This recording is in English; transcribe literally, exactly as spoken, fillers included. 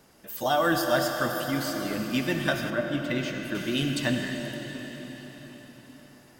It flowers less profusely and even has a reputation for being tender.